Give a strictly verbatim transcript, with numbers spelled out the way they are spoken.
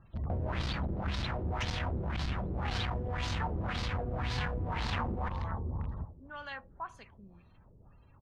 Non le prosecute.